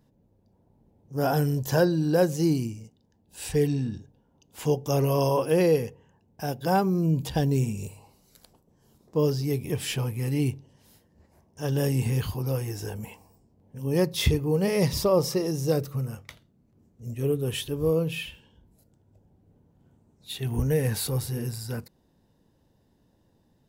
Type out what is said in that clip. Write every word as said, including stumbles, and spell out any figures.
و انت الذی فی الفقراء اقمتنی. باز یک افشاگری علیه خدای زمین. میگوید چگونه احساس عزت کنم؟ اینجا رو داشته باش. چگونه احساس عزت